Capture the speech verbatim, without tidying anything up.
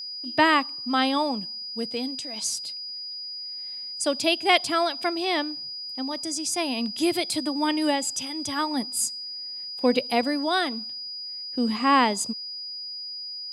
back my own with interest. So take that talent from him, and what does he say? And give it to the one who has ten talents. For to everyone who has